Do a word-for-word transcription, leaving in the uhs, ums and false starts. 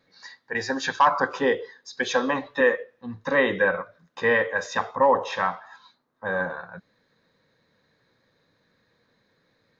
per il semplice fatto che specialmente un trader che eh, si approccia eh,